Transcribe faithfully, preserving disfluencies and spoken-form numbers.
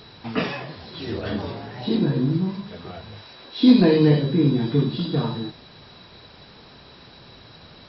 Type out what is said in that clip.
ရှိနိုင်နော်ရှိနိုင်တဲ့အသိဉာဏ်တို့ရှိကြတယ်